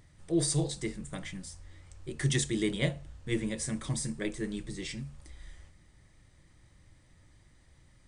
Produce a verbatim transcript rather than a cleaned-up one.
all sorts of different functions. It could just be linear, moving at some constant rate to the new position.